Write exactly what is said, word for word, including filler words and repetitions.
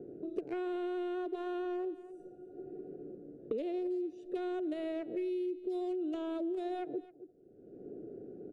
trabas, Euskal Herriko lauer